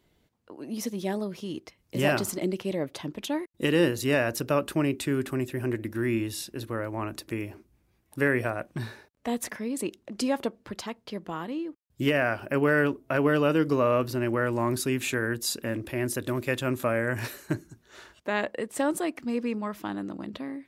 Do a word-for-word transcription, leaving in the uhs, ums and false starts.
You said the yellow heat. Is yeah. that just an indicator of temperature? It is, yeah. It's about twenty-two, twenty-three hundred degrees is where I want it to be. Very hot. That's crazy. Do you have to protect your body? Yeah, I wear I wear leather gloves and I wear long sleeve shirts and pants that don't catch on fire. That it sounds like maybe more fun in the winter.